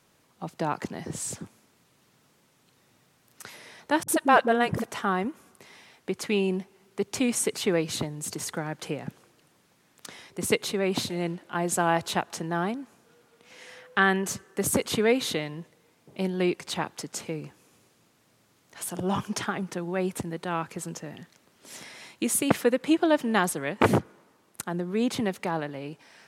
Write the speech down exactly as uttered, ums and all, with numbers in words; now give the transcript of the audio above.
of darkness. That's about the length of time between the two situations described here. The situation in Isaiah chapter nine and the situation in Luke chapter two. That's a long time to wait in the dark, isn't it? You see, for the people of Nazareth and the region of Galilee,